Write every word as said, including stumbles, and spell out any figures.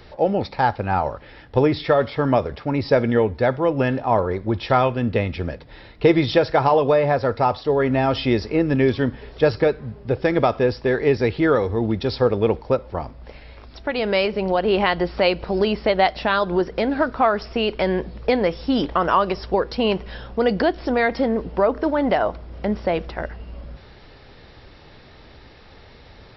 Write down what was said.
almost half an hour. Police charged her mother, twenty-seven-year-old Deborah Lynn Ari, with child endangerment. K V's Jessica Holloway has our top story now. She is in the newsroom. Jessica, the thing about this, there is a hero who we just heard a little clip from. It's pretty amazing what he had to say. Police say that child was in her car seat and in the heat on August fourteenth when a Good Samaritan broke the window and saved her.